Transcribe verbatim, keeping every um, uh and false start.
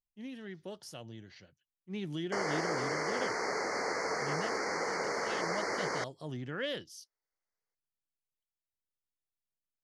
You need to read books on leadership. You need leader, leader, leader, leader. And you never really define what the hell a leader is.